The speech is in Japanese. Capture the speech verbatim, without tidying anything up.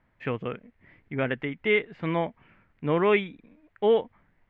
症と言われていて、その呪いを